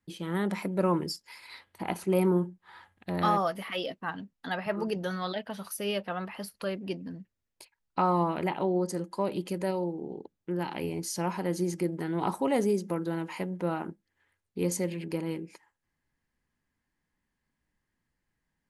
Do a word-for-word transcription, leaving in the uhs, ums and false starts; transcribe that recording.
يعني انا بحب رامز في افلامه. اه. اه دي حقيقة فعلا، انا بحبه جدا والله، كشخصية كمان بحسه طيب جدا. اه لا وتلقائي كده و... لا يعني الصراحة لذيذ جدا، واخوه لذيذ برضو، انا بحب ياسر جلال.